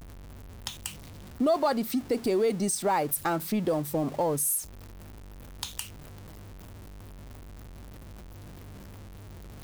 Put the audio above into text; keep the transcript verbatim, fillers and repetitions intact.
Nobody fit take away dis rights and freedom from us.